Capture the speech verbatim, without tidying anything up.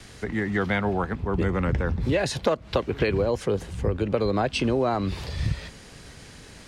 But your, your men were working, were yeah. moving out there. Yes, I thought thought we played well for for a good bit of the match. You know, um,